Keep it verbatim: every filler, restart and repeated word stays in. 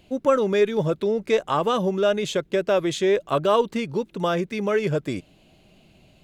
એવું પણ ઉમેર્યું હતું કે આવા હુમલાની શક્યતા વિશે અગાઉથી ગુપ્ત માહિતી મળી હતી.